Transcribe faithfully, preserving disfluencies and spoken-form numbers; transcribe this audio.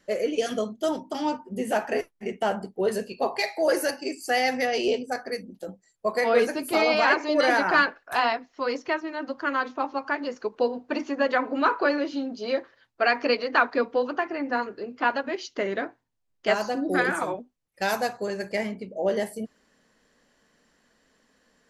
Eles andam tão, tão desacreditados de coisa que qualquer coisa que serve aí, eles acreditam. Qualquer Foi coisa isso que, que fala vai as meninas de curar. ca- é, foi isso que as meninas do canal de fofoca disse, que o povo precisa de alguma coisa hoje em dia para acreditar, porque o povo tá acreditando em cada besteira, que é Cada coisa, surreal. cada coisa que a gente olha assim,